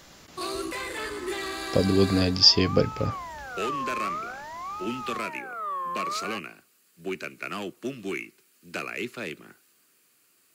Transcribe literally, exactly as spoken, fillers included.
Подводная Одиссея борьба. Onda Rambla, Punto Ràdio, Barcelona, vuitanta-nou punt vuit de la F M.